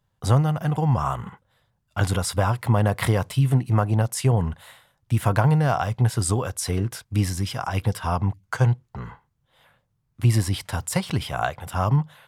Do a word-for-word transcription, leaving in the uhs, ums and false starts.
sondern ein Roman, also das Werk meiner kreativen Imagination, die vergangene Ereignisse so erzählt, wie sie sich ereignet haben könnten. Wie sie sich tatsächlich ereignet haben,